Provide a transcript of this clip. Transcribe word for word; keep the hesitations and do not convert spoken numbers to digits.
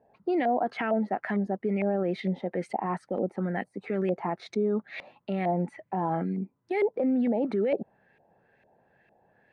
you know, a challenge that comes up in your relationship is to ask what would someone that's securely attached do. And, um, yeah, and you may do it.